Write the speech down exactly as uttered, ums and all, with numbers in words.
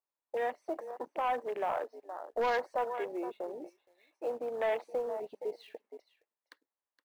There are six tahsilas, or subdivisions, in the Narsingdi district.